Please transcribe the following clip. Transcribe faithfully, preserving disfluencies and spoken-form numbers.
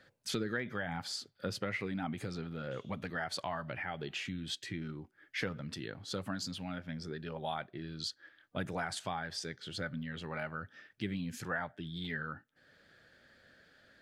So they're great graphs, especially not because of the what the graphs are, but how they choose to show them to you. So for instance, one of the things that they do a lot is like the last five, six or seven years or whatever, giving you throughout the year